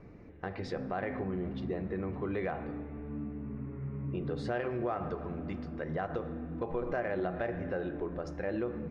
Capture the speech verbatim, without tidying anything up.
anche se appare come un incidente non collegato. Indossare un guanto con un dito tagliato può portare alla perdita del polpastrello